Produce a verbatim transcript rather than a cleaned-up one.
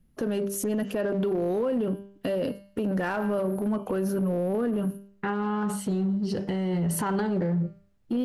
outra medicina que era do olho, é, pingava alguma coisa no olho. Ah, sim. já- É, Sananga.